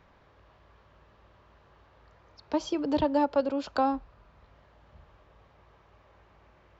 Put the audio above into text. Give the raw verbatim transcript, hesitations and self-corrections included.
спасибо дорогая подружка